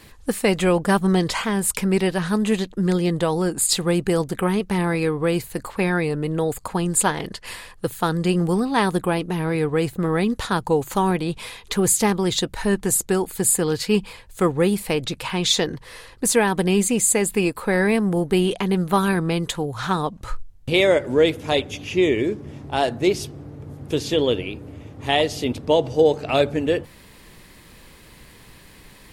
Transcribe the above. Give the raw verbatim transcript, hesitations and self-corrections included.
The federal government has committed one hundred million dollars to rebuild the Great Barrier Reef Aquarium in North Queensland. The funding will allow the Great Barrier Reef Marine Park Authority to establish a purpose-built facility for reef education. Mister Albanese says the aquarium will be an environmental hub. Here at Reef H Q, uh, this facility has, since Bob Hawke opened it,